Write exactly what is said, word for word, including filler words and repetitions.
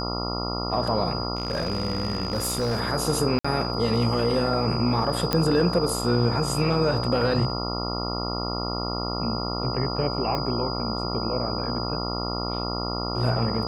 اه طبعا يعني، بس حاسس انها يعني هو هي ما اعرفش هتنزل امتى، بس حاسس انها هتبقى غالية. مم. انت جبتها في العرض اللي هو كان ب ستة دولار على ايبك ده؟ لا انا